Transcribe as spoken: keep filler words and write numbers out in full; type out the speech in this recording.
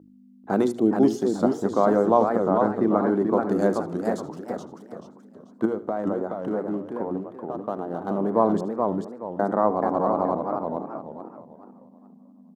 Hän istui bussissa, joka ajoi lauttakaaren sillan yli kohti Helsingin keskustaa. Työpäivä ja työviikko oli takana ja hän oli valmis, valmis, hän rauhalla.